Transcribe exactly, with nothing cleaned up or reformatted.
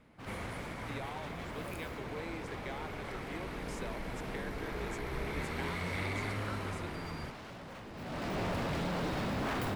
theology, looking at the ways that God has revealed himself, his character, his, his actions, his purposes.